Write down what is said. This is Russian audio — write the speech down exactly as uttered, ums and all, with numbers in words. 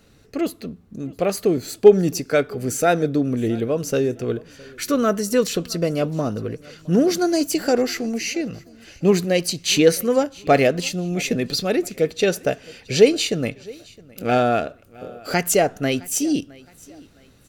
Просто простой. Вспомните, как вы сами думали или вам советовали. Что надо сделать, чтобы тебя не обманывали? Нужно найти хорошего мужчину. Нужно найти честного, порядочного мужчину. И посмотрите, как часто женщины э, хотят найти